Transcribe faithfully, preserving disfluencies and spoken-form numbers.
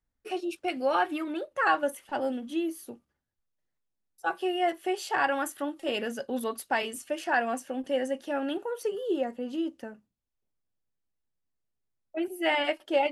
Que a gente pegou o avião nem tava se falando disso. Só que aí fecharam as fronteiras. Os outros países fecharam as fronteiras aqui. Eu nem consegui ir, acredita? Pois é, fiquei